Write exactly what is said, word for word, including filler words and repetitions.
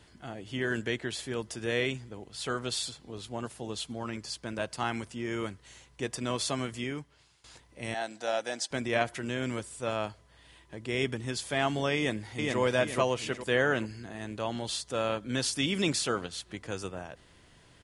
uh, here in Bakersfield today. The service was wonderful this morning to spend that time with you and get to know some of you. And uh, then spend the afternoon with uh, Gabe and his family and enjoy that fellowship there, and, and almost uh, miss the evening service because of that.